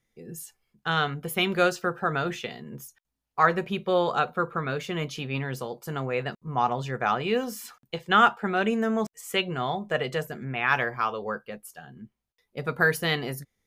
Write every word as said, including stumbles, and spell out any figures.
Um, the same goes for promotions. Are the people up for promotion achieving results in a way that models your values? If not, promoting them will signal that it doesn't matter how the work gets done. If a person is